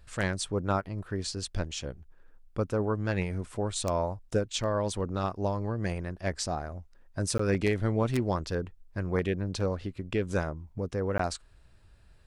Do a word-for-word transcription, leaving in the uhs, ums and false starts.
France would not increase his pension, but there were many who foresaw that Charles would not long remain in exile, and so they gave him what he wanted and waited until he could give them what they would ask.